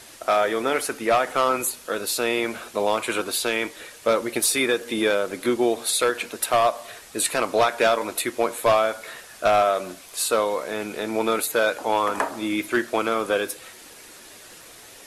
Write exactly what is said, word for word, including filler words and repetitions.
Uh, you'll notice that the icons are the same, the launchers are the same, but we can see that the uh, the Google search at the top is kind of blacked out on the two point five. Um, so, and and we'll notice that on the three point oh that it's